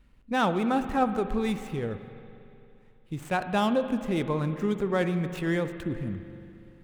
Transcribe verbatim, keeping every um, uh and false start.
Now, we must have the police here. He sat down at the table and drew the writing materials to him.